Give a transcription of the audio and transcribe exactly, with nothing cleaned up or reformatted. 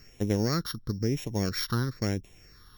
and relax at the base of our strength leg.